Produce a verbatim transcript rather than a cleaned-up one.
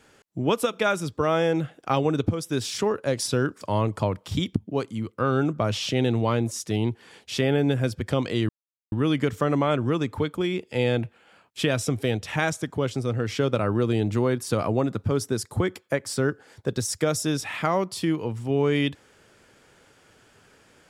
What's up, guys? It's Brian. I wanted to post this short excerpt on called Keep What You Earn by Shannon Weinstein. Shannon has become a really good friend of mine really quickly, and she has some fantastic questions on her show that I really enjoyed. So I wanted to post this quick excerpt that discusses how to avoid